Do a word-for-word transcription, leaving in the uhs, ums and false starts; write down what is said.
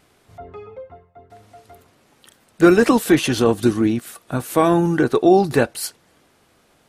The little fishes of the reef are found at all depths.